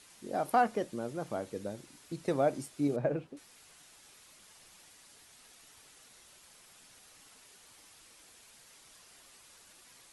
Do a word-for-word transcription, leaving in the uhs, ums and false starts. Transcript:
Ya fark etmez, ne fark eder? İti var, isteği var.